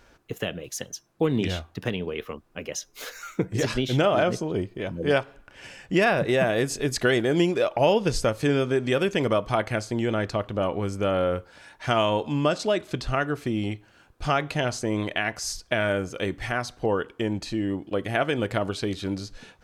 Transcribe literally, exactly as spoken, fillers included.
if that makes sense, or niche, yeah. depending on where you're from, I guess. yeah, niche? no, absolutely, yeah, yeah, yeah, yeah. It's it's great. I mean, all this stuff. You know, the, the other thing about podcasting, you and I talked about, was the how much like photography, podcasting acts as a passport into like having the conversations